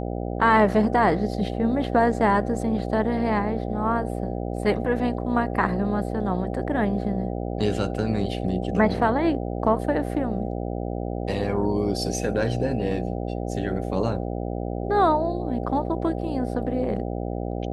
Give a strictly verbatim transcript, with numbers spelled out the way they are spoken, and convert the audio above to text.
Ah, é verdade. Esses filmes baseados em histórias reais, nossa, sempre vem com uma carga emocional muito grande, né? Exatamente, meio que dá Mas um. fala aí, qual foi o filme? É o Sociedade da Neve. Você já ouviu falar? Não, me conta um pouquinho sobre ele.